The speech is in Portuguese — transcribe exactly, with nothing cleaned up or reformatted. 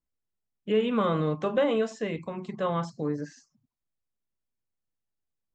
E aí, mano? Tô bem, eu sei como que estão as coisas.